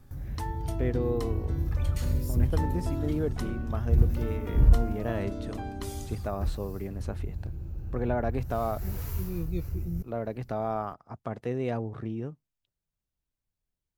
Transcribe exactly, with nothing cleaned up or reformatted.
Pero honestamente sí me divertí más de lo que me hubiera hecho si estaba sobrio en esa fiesta. Porque la verdad que estaba, la verdad que estaba, aparte de aburrido,